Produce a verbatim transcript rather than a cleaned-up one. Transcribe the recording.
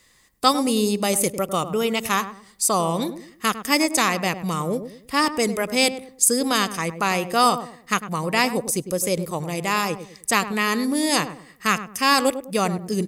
ต้องมีใบเสร็จประกอบด้วยนะคะสองหักค่าใช้จ่ายแบบเหมาถ้าเป็นประเภทซื้อมาขายไปก็หักเหมาได้ หกสิบเปอร์เซ็นต์ ของรายได้จากนั้นเมื่อหักค่าลดหย่อน